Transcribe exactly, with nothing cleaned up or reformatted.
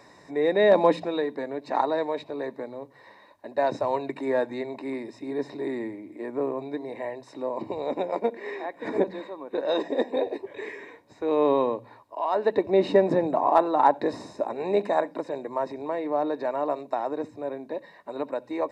నేనే ఎమోషనల్ అయిపోయాను, చాలా ఎమోషనల్ అయిపోయాను. అంటే ఆ సౌండ్కి ఆ దీనికి సీరియస్లీ ఏదో ఉంది మీ హ్యాండ్స్లో. So all the technicians and all artists, అన్ని క్యారెక్టర్స్ అండి. మా సినిమా ఇవాళ జనాలు అంత ఆదరిస్తున్నారంటే అందులో ప్రతి ఒక్క